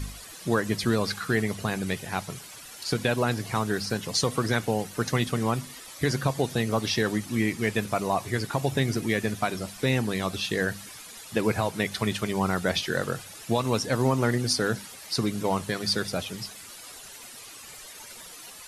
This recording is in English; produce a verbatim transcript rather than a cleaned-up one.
where it gets real is creating a plan to make it happen. So deadlines and calendar are essential. So for example, for twenty twenty-one, here's a couple of things I'll just share. We, we, we identified a lot, but here's a couple of things that we identified as a family I'll just share that would help make twenty twenty-one our best year ever. One was everyone learning to surf so we can go on family surf sessions.